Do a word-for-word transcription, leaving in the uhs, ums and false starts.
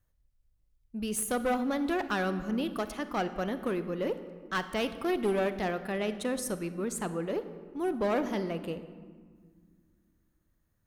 বিশ্বব্ৰহ্মাণ্ডৰ আৰম্ভণিৰ কথা কল্পনা কৰিবলৈ আটাইতকৈ দূৰৰ তাৰকাৰাজ্যৰ ছবিবোৰ চাবলৈ মোৰ বৰ ভাল লাগে।